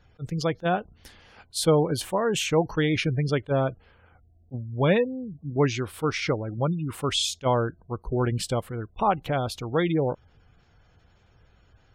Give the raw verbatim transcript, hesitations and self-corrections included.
and things like that. So as far as show creation, things like that, when was your first show? Like, when did you first start recording stuff, either podcast or radio? Or